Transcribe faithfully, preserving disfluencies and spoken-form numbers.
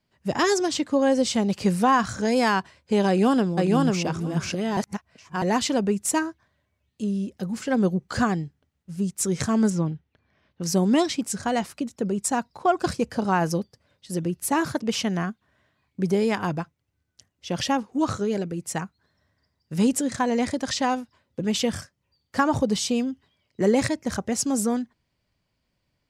ואז מה שקורה זה שהנקבה אחרי ההיריון המאוד ממושך, ואחרי העלה של הביצה, היא, הגוף שלה מרוקן, והיא צריכה מזון. וזה אומר שהיא צריכה להפקיד את הביצה הכל כך יקרה הזאת, שזה ביצה אחת בשנה, בידי האבא, שעכשיו הוא אחראי על הביצה, והיא צריכה ללכת עכשיו, במשך כמה חודשים, ללכת לחפש מזון,